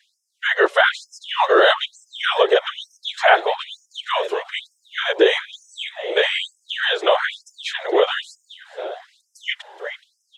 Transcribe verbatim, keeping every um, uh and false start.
bigger fashions, younger. I mean, you gotta look at them, you tackle them, you go through people. You know, they, you, they, there is no hesitation, whether it's you, you great.